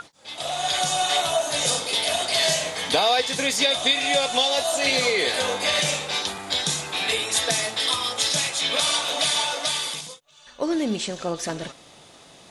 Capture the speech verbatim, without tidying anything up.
Давайте, друзья, вперед, молодцы! Олена Міщенко, Олександр